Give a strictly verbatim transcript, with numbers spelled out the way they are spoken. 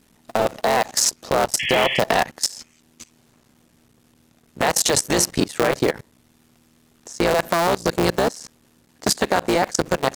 of x plus delta x. That's just this piece right here. See how that follows, looking at this? Just took out the x and put an x